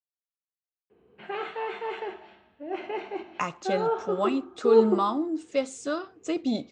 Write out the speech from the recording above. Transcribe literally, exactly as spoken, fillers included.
à quel point tout le monde fait ça. Tu sais, puis